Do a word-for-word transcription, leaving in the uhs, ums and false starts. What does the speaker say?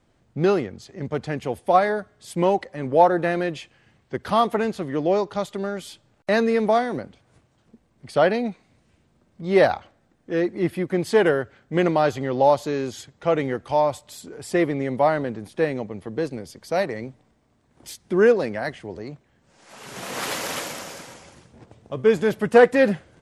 Millions in potential fire, smoke, and water damage, the confidence of your loyal customers, and the environment. Exciting? Yeah, if you consider minimizing your losses, cutting your costs, saving the environment, and staying open for business. Exciting. It's thrilling, actually. A business protected?